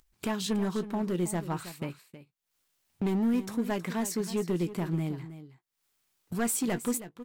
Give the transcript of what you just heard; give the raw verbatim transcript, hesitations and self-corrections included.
car je me repens de les avoir faits. Mais Noé trouva grâce aux yeux de l'Éternel. Voici la postérité